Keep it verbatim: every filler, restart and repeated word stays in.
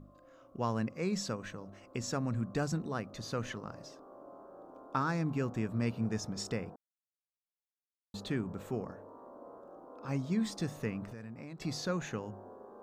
while an asocial is someone who doesn't like to socialize. I am guilty of making this mistake too before. I used to think that an antisocial